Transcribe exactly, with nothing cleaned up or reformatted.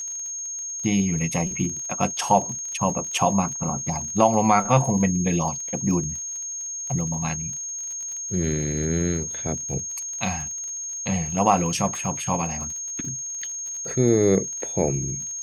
ที่อยู่ในใจพี่แล้วก็ชอบชอบแบบชอบมากตลอดกาลลองลงมาก็คงเป็นเดอะลอร์ดกับดูนอารมณ์ประมาณนี้อืมครับผมอ่าเออแล้วว่าโลชอบชอบชอบอะไรวะคือผม